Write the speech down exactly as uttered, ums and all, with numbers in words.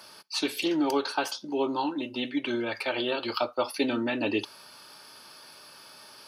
Ce film retrace librement les débuts de la carrière du rappeur phénomène à Détroit.